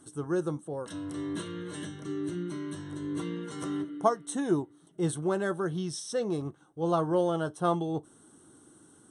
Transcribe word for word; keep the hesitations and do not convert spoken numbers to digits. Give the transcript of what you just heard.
It's the rhythm for. Part two is whenever he's singing, "Will I Roll in a Tumble."